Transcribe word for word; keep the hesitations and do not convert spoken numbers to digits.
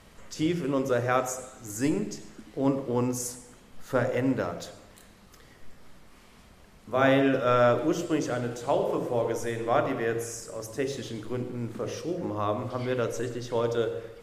tief in unser Herz sinkt und uns verändert. Weil äh, ursprünglich eine Taufe vorgesehen war, die wir jetzt aus technischen Gründen verschoben haben, haben wir tatsächlich heute